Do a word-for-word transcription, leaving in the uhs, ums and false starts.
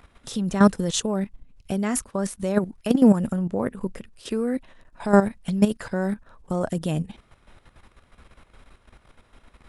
came down to the shore and asked was there anyone on board who could cure her and make her well again.